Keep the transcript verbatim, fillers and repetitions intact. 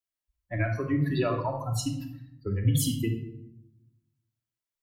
Elle introduit plusieurs grands principes comme la mixité,